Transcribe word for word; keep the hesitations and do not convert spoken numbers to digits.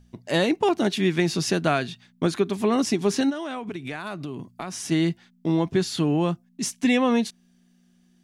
É importante viver em sociedade, mas o que eu tô falando assim, você não é obrigado a ser uma pessoa extremamente